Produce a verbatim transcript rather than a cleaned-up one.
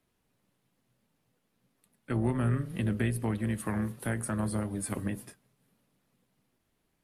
A woman in a baseball uniform tags another with her mitt.